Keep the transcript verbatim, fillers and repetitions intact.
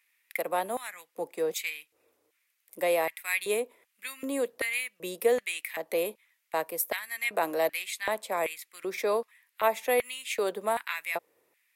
કરવાનો આરોપ મૂક્યો છે. ગયા અઠવાડિયે બ્રૂમની ઉત્તરે બીગલ બે ખાતે પાકિસ્તાન અને બાંગ્લાદેશના ચાળીસ પુરુષો આશ્રયની શોધમાં આવ્યા.